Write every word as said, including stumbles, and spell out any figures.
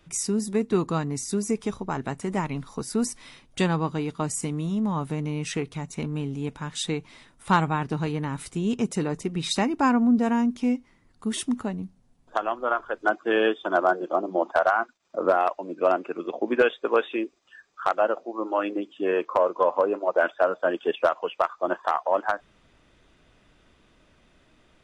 سوز به دوگانه سوزه که خب البته در این خصوص جناب آقای قاسمی معاون شرکت ملی پخش فرورده‌های نفتی اطلاعات بیشتری برامون دارن که گوش میکنیم. سلام دارم خدمت شنوندگان محترم و امیدوارم که روز خوبی داشته باشید. خبر خوب ما اینه که کارگاه‌های ما در سراسر کشور خوشبختانه فعال هست.